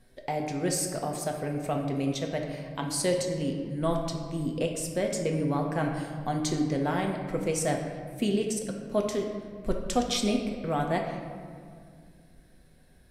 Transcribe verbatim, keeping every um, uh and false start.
at risk of suffering from dementia, but I'm certainly not the expert. Let me welcome onto the line Professor Felix Potocznik, rather.